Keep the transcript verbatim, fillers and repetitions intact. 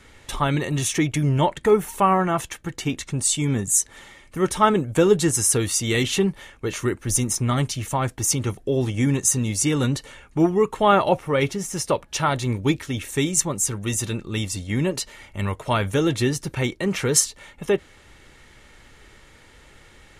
retirement industry do not go far enough to protect consumers. The Retirement Villages Association, which represents ninety-five percent of all units in New Zealand, will require operators to stop charging weekly fees once a resident leaves a unit and require villages to pay interest if they